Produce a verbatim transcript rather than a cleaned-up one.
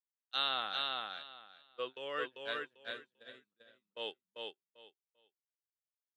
I, the Lord, the Lord has made them both, both, both.